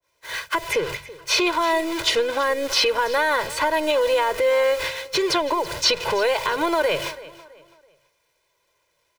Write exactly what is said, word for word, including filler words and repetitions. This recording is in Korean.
하트, 치환, 준환, 지환아, 사랑해 우리 아들. 신청곡 지코의 아무 노래.